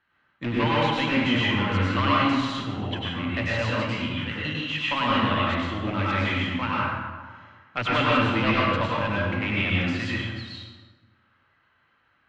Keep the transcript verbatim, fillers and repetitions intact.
involves making sure that there's aligned support from the S L T for each finalised organisation plan, as well as the other top-level K D M decisions.